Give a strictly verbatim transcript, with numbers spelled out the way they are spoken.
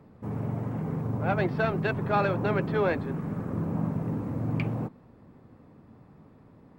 We're having some difficulty with number two engine.